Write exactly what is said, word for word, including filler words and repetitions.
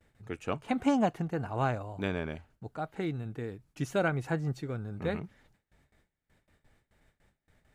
그렇죠. 캠페인 같은 데 나와요. 네네네. 뭐 카페에 있는데 뒷사람이 사진 찍었는데 음흠.